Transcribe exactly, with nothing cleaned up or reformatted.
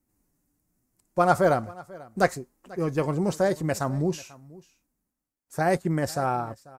που αναφέραμε. αναφέραμε. Εντάξει, ο διαγωνισμός θα έχει μέσα μους, θα έχει μέσα